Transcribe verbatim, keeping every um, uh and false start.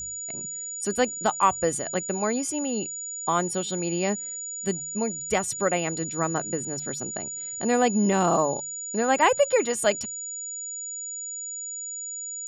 So it's like the opposite. Like the more you see me on social media, the more desperate I am to drum up business for something. And they're like, no. And they're like, I think you're just like... T-